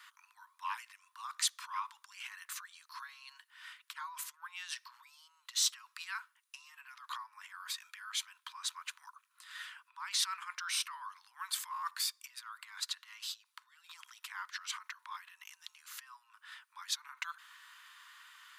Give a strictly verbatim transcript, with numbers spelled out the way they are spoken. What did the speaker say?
More Biden bucks probably headed for Ukraine. California's green dystopia, and another Kamala Harris embarrassment, plus much more. My Son Hunter star Lawrence Fox is our guest today. He brilliantly captures Hunter Biden in the new film My Son Hunter.